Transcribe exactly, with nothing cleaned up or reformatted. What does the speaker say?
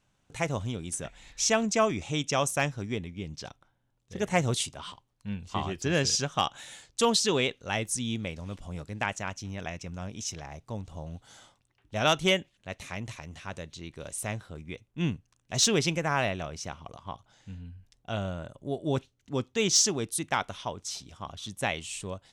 title 很有意思，香蕉与黑胶三合院的院长，这个 title 取得好。嗯，谢谢，真的是好。钟世维来自于美浓的朋友，跟大家今天来节目当中一起来共同聊聊天，来谈谈他的这个三合院。嗯，来世维先跟大家来聊一下好了哈。嗯，呃，我我我对世维最大的好奇哈，是在于说